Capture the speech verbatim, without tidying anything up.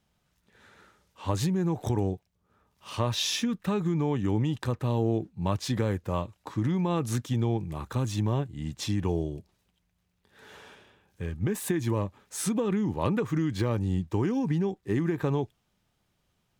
はじめの頃、ハッシュタグの読み方を間違えた車好きの中島一郎。えメッセージはスバルワンダフルジャーニー土曜日のエウレカの